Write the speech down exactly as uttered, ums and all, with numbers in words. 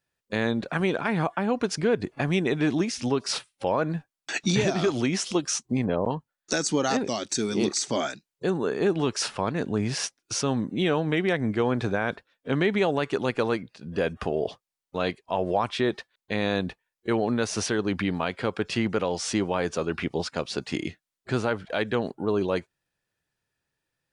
And I mean, I I hope it's good. I mean, it at least looks fun. Yeah, it at least looks, you know. That's what I it, thought too. It, it looks fun. It it looks fun at least. So you know, maybe I can go into that, and maybe I'll like it like I liked Deadpool. Like I'll watch it, and it won't necessarily be my cup of tea, but I'll see why it's other people's cups of tea. Because I I don't really like